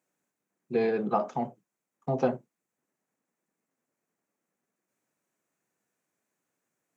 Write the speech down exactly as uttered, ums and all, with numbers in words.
Le, la trente, trente ans.